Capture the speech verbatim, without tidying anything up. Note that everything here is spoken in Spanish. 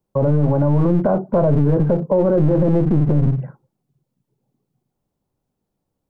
de buena voluntad para diversas obras de beneficencia.